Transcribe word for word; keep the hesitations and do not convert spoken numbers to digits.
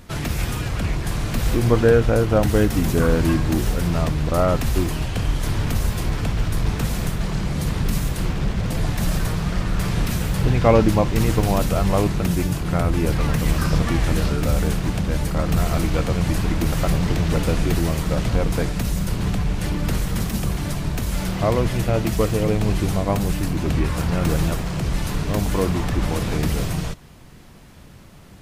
Sumber daya saya sampai tiga ribu enam ratus. Ini kalau di map ini penguasaan laut penting sekali ya teman-teman. Terlebih kalian adalah resisten karena aligator yang bisa digunakan untuk membatasi ruang gerak vertex. Kalau misalnya dikuasai oleh musuh, maka musuh juga biasanya banyak memproduksi Poseidon.